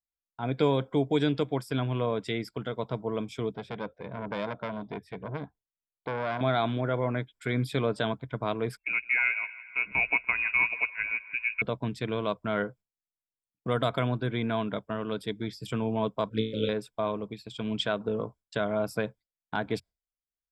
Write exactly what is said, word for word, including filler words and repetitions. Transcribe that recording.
আমি তো টু পর্যন্ত পড়ছিলাম, হলো যে স্কুলটার কথা বললাম শুরুতে, সেটাতে আমাদের এলাকার মধ্যে ছিল। হ্যাঁ, তো আমার আম্মুর আবার অনেক ড্রিম ছিল যে আমাকে একটা ভালো স্কুল, তখন ছিল হলো আপনার পুরো ঢাকার মধ্যে রিনাউন্ড আপনার হলো যে বীর শ্রেষ্ঠ নূর মোহাম্মদ পাবলিক কলেজ বা হলো বীর শ্রেষ্ঠ মুন্সি আব্দুর রউফ যারা আছে আগে,